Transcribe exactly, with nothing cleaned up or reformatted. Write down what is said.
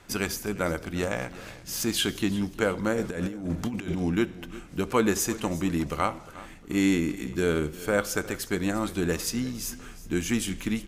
Rester dans la prière, c'est ce qui nous permet d'aller au bout de nos luttes, de ne pas laisser tomber les bras et de faire cette expérience de l'assise de Jésus-Christ